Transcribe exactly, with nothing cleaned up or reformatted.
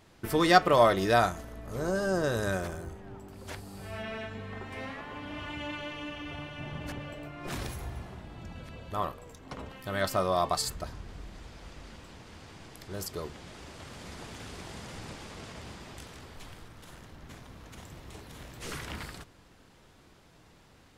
El fuego ya probabilidad. Ah. Vámonos. Ya me he gastado toda la pasta. Let's go.